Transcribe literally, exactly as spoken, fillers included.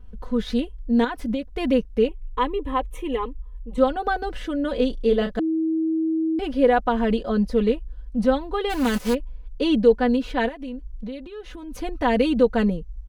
খুশি নাচ দেখতে দেখতে আমি ভাবছিলাম জনমানবশূন্য এই এলাকা ঘেরা পাহাড়ি অঞ্চলে জঙ্গলের মাঝে এই দোকানি সারাদিন রেডিও শুনছেন তার এই দোকানে।